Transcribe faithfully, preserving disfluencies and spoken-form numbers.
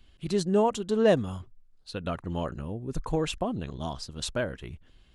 "It is not a dilemma," said Doctor Martineau, with a corresponding loss of asperity.